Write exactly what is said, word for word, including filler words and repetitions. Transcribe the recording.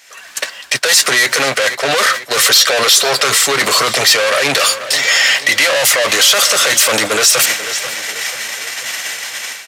Die tydsberekening werk kommer oor fiskale storting voor die begrotingsjaar eindig. Die D A vra deursigtigheid van die minister